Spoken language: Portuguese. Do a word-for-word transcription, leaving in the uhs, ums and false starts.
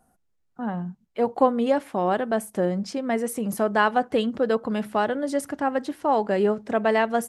Ah, eu comia fora bastante, mas assim, só dava tempo de eu comer fora nos dias que eu tava de folga. E eu trabalhava